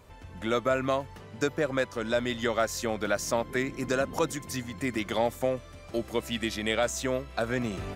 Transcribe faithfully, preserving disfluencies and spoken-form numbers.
Globalement, de permettre l'amélioration de la santé et de la productivité des grands fonds au profit des générations à venir.